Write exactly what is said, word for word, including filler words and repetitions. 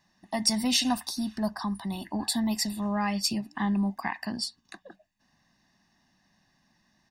A division of Keebler Company also makes a variety of animal crackers.